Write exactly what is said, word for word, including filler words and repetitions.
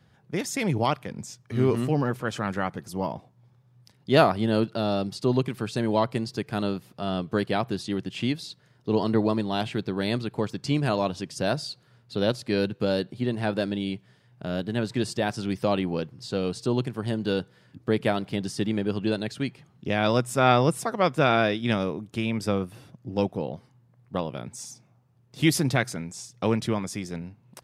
They have Sammy Watkins, who mm-hmm. former first-round draft pick as well. Yeah, you know, um, still looking for Sammy Watkins to kind of uh, break out this year with the Chiefs. A little underwhelming last year with the Rams. Of course, the team had a lot of success, so that's good, but he didn't have that many, uh, didn't have as good a stats as we thought he would. So still looking for him to break out in Kansas City. Maybe he'll do that next week. Yeah, let's uh, let's talk about, uh, you know, games of local relevance. Houston Texans, oh and two on the season.